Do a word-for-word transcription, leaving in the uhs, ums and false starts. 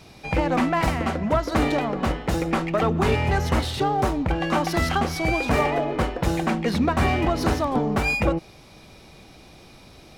Had a man, wasn't dumb, but a weakness was shown, cause his hustle was wrong. His mind was his own, but